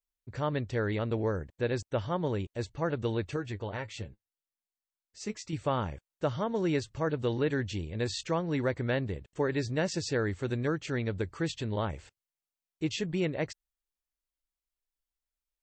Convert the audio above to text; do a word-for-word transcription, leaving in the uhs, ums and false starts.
commentary on the Word, that is, the homily, as part of the liturgical action. sixty-five. The homily is part of the liturgy and is strongly recommended, for it is necessary for the nurturing of the Christian life. It should be an ex